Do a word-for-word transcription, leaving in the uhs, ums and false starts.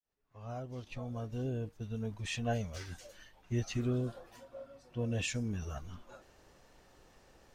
آخه هر بار که اومده بدون گوشی نیومده، یه تیر و دو نشون میزنه.